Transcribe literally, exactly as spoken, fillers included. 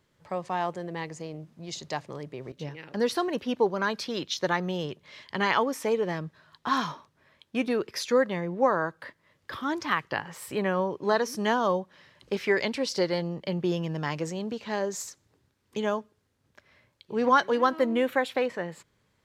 profiled in the magazine, you should definitely be reaching yeah. out. And there's so many people when I teach that I meet, and I always say to them, oh, you do extraordinary work, contact us, you know, let us know if you're interested in, in being in the magazine, because, you know, we want, we want the new fresh faces.